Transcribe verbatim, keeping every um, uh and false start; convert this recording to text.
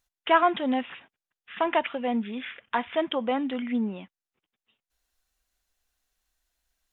quarante-neuf, cent quatre-vingt-dix à Saint-Aubin-de-Luigné